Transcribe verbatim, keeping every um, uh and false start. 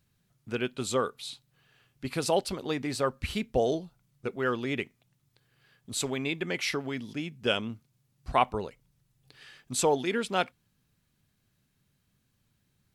that it deserves. Because ultimately, these are people that we are leading. And so we need to make sure we lead them properly. And so a leader's not